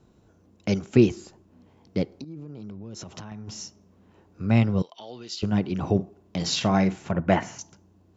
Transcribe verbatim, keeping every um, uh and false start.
and faith that even in the worst of times, men will always unite in hope and strive for the best.